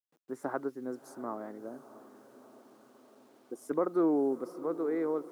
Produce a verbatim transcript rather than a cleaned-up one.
لسه لحد دلوقتي الناس بتسمعه يعني فاهم بس برضو بس برضو ايه هو